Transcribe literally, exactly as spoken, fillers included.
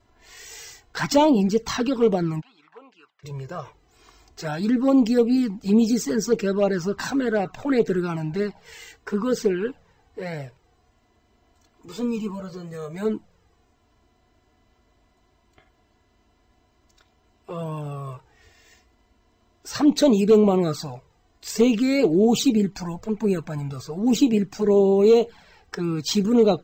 가장 이제 타격을 받는 게 일본 기업들입니다. 자, 일본 기업이 이미지 센서 개발해서 카메라 폰에 들어가는데 그것을 예, 무슨 일이 벌어졌냐면 어, 삼천이백만 화소 세계의 오십일 퍼센트 뿡뿡이 아빠님도서 오십일 퍼센트의 그 지분을 갖고